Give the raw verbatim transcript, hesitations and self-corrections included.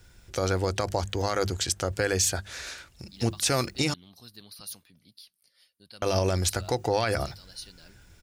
Tai se voi tapahtua harjoituksissa tai pelissä, mutta se on ihan olemista koko ajan.